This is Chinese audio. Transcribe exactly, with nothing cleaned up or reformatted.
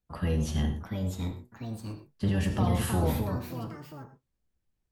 亏钱，亏钱，亏钱，这就是暴富。